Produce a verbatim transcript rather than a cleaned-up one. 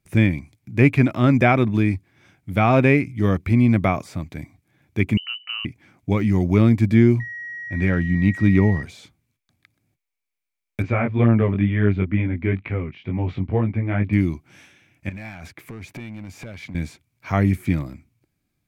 thing. They can undoubtedly validate your opinion about something. They can what you're willing to do, and they are uniquely yours. As I've learned over the years of being a good coach, the most important thing I do and ask first thing in a session is, how are you feeling?